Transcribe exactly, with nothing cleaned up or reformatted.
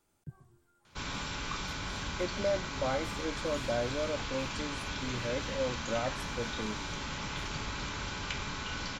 It may bite if a diver approaches the head or grabs the tail.